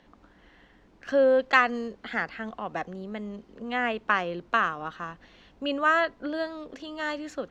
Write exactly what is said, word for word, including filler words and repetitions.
คือการหาทางออกแบบนี้มันง่ายไปหรือเปล่าอะคะมินว่าเรื่องที่ง่ายที่สุด